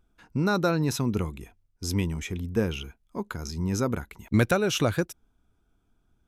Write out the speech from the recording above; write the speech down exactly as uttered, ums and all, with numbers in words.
Nadal nie są drogie. Zmienią się liderzy. Okazji nie zabraknie. Metale szlachetne